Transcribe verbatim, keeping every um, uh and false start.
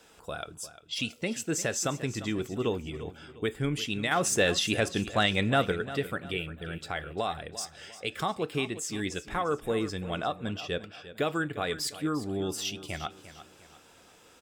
clouds. She thinks this has something to do with little you, with whom she now says she has been playing another, different game their entire lives. A complicated series of power plays and one-upmanship, governed by obscure rules she cannot